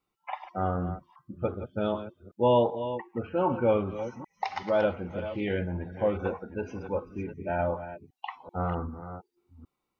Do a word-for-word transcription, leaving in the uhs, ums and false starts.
Um, you put the film. Well, the film goes right up into here, and then they close it. But this is what feeds it out. Um,